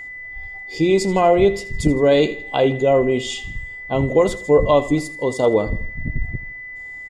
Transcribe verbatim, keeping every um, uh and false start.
He is married to Ray Igarish and works for Office Osawa.